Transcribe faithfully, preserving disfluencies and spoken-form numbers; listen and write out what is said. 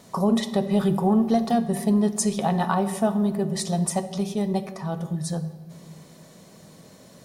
Grund der Perigonblätter befindet sich eine eiförmige bis lanzettliche Nektardrüse.